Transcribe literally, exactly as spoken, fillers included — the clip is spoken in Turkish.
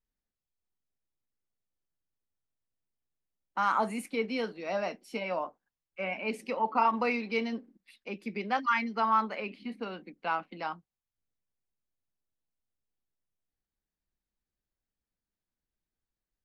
Ha, Aziz Kedi yazıyor. Evet, şey o. Ee, eski Okan Bayülgen'in ekibinden, aynı zamanda Ekşi Sözlük'ten filan.